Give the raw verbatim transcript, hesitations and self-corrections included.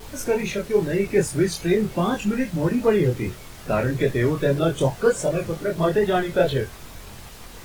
કરી શક્યો નહીં કે સ્વિસ ટ્રેન પાંચ મિનિટ મોડી પડી હતી, કારણ કે તેઓ તેમના ચોક્કસ સમયપત્રક માટે જાણીતા છે.